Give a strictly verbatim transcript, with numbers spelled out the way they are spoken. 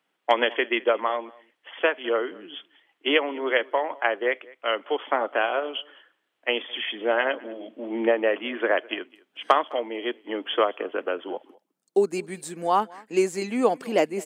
On a fait des demandes sérieuses et on nous répond avec un pourcentage insuffisant ou, ou une analyse rapide. Je pense qu'on mérite mieux que ça à Casabazois. Au début du mois, les élus ont pris la décision